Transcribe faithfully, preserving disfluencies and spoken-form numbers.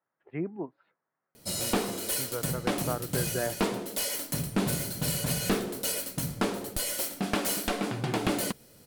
Tribos? Preciso atravessar o deserto.